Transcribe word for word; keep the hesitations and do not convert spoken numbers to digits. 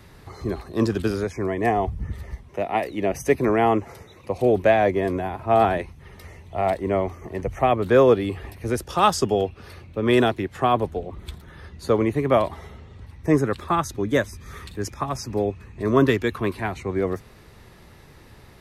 you know, into the position right now that I, you know, sticking around the whole bag in that high, uh, you know, and the probability, because it's possible, but may not be probable. So when you think about things that are possible, yes, it is possible. And one day Bitcoin Cash will be over